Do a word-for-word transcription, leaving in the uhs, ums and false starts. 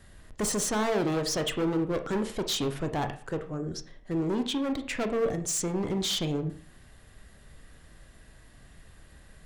The society of such women will unfit you for that of good ones, and lead you into trouble and sin and shame.